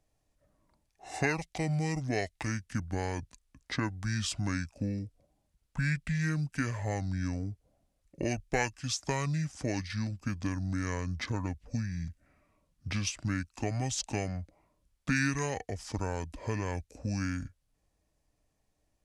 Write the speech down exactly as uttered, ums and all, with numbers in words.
خرقمر واقعے کے بعد چھبیس مئی کو پی ٹی ایم کے حامیوں اور پاکستانی فوجیوں کے درمیان جھڑپ ہوئی، جس میں کم از کم تیرہ افراد ہلاک ہوئے۔